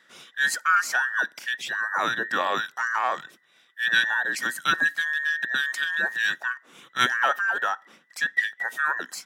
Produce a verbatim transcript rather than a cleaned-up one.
is also your kitchen where the dog lives. And it has everything you need to maintain your vehicle and have it up to peak performance.